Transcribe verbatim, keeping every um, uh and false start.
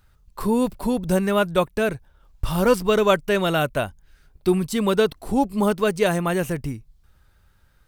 खूप खूप धन्यवाद, डॉक्टर! फारच बरं वाटतंय मला आता. तुमची मदत खूप महत्त्वाची आहे माझ्यासाठी.